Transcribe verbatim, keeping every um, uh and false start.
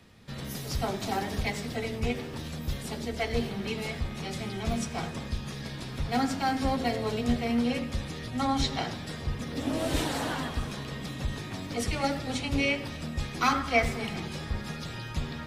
उसका उच्चारण कैसे करेंगे। सबसे पहले हिंदी में, जैसे नमस्कार, नमस्कार को बंगाली में कहेंगे नमस्कार। इसके बाद पूछेंगे आप कैसे हैं,